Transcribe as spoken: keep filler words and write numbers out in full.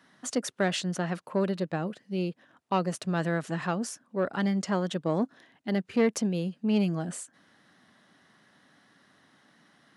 Last expressions I have quoted about the august mother of the house were unintelligible and appeared to me meaningless.